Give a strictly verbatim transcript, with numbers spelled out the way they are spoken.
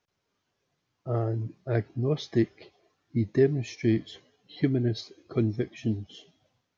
An agnostic, he demonstrates humanist convictions.